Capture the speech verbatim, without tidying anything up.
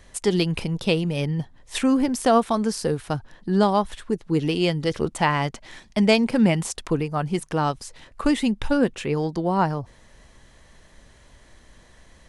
Mister Lincoln came in, threw himself on the sofa, laughed with Willie and little Tad, and then commenced pulling on his gloves, quoting poetry all the while.